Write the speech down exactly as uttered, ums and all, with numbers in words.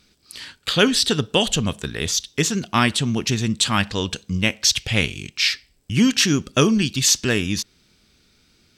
Close to the bottom of the list is an item which is entitled Next Page. YouTube only displays